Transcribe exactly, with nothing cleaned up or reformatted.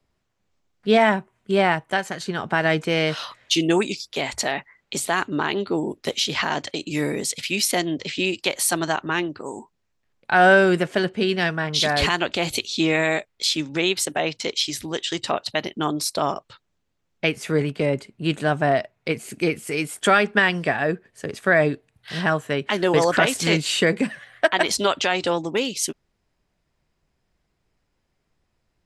Yeah, yeah, that's actually not a bad idea. Do you know what you could get her? Is that mango that she had at yours. If you send, if you get some of that mango, Oh, the Filipino she mango. cannot get it here. She raves about it. She's literally talked about it nonstop. It's really good. You'd love it. It's it's it's dried mango, so it's fruit and healthy, I know but it's all about crusted in it. sugar. And it's not dried all the way. So